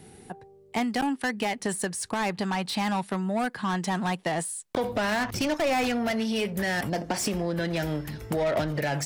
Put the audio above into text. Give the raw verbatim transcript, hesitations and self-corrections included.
And don't forget to subscribe to my channel for more content like this. Pa, sino kaya yung manhid na nagpasimuno niyang war on drugs